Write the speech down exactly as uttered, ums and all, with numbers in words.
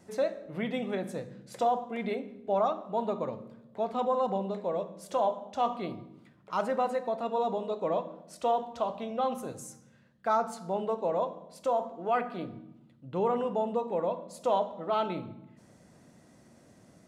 reading হয়েছে stop reading পড়া বন্ধ করো কথা বলা বন্ধ করো স্টপ টকিং আজে বাজে কথা বলা বন্ধ করো স্টপ টকিং ননসেন্স কাজ বন্ধ করো স্টপ ওয়ার্কিং দৌড়ানো বন্ধ করো স্টপ রানিং